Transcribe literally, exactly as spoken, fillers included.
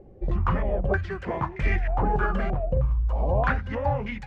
You can, but you can't get rid of me. Oh yeah, he